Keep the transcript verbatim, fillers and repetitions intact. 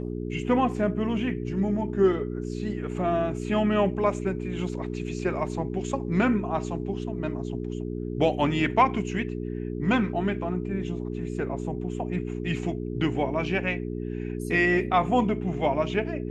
Justement, c'est un peu logique, du moment que si, enfin, si on met en place l'intelligence artificielle à cent pour cent, même à cent pour cent, même à cent pour cent. Bon, on n'y est pas tout de suite, même en mettant l'intelligence artificielle à cent pour cent, il, f- il faut devoir la gérer. C'est Et vrai. avant de pouvoir la gérer,